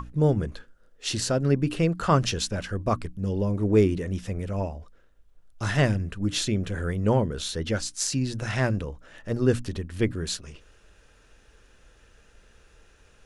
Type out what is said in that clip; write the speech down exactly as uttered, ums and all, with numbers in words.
moment, she suddenly became conscious that her bucket no longer weighed anything at all. A hand, which seemed to her enormous, had just seized the handle and lifted it vigorously.